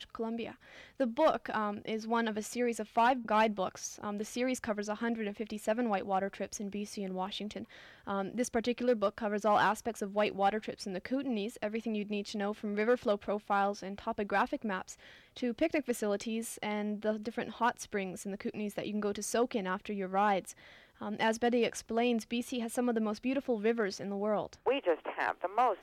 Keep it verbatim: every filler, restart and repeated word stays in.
Columbia. The book um, is one of a series of five guidebooks. Um, the series covers one hundred fifty-seven whitewater trips in B C and Washington. Um, this particular book covers all aspects of whitewater trips in the Kootenays, everything you'd need to know from river flow profiles and topographic maps to picnic facilities and the different hot springs in the Kootenays that you can go to soak in after your rides. Um, as Betty explains, B C has some of the most beautiful rivers in the world. We just have the most